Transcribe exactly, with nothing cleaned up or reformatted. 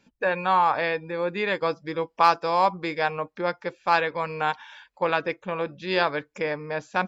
Eh, no, eh, devo dire che ho sviluppato hobby che hanno più a che fare con, con la tecnologia perché mi è sempre